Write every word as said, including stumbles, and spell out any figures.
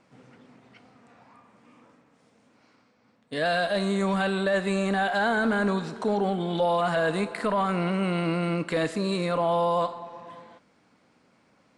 يا أيها الذين آمنوا اذكروا الله ذكرا كثيرا